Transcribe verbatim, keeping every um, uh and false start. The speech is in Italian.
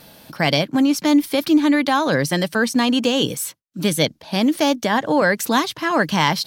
credit when you spend fifteen hundred dollars in the first ninety days. Visit PenFed.org slash PowerCash